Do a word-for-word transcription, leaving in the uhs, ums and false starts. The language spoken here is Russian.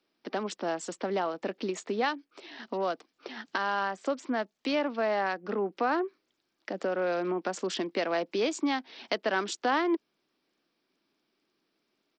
потому что составляла трек-листы я. Вот. А, собственно, первая группа, которую мы послушаем, первая песня, это «Рамштайн».